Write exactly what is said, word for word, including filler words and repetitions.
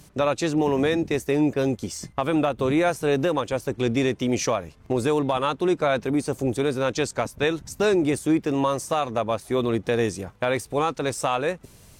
dar acest monument este încă închis. Avem datoria să redăm această clădire Timișoarei. Muzeul Banatului, care ar trebui să funcționeze în acest castel, stă înghesuit în mansarda bastionului Terezia, iar exponatele sale